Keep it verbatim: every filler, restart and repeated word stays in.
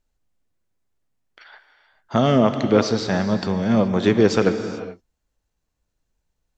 हाँ, आपकी बात से सहमत हूँ मैं, और मुझे भी ऐसा लगता